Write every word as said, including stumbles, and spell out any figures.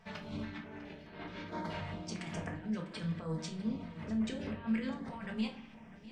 ជាការចាប់ផ្ដើមលោកចំពោះជីនឹងជួបដើមរឿងព័ត៌មាន